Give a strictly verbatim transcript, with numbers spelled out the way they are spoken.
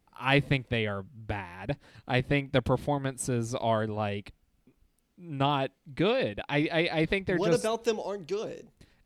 I think they are bad. I think the performances are like not good. I, I, I think they're what just... What about them aren't good?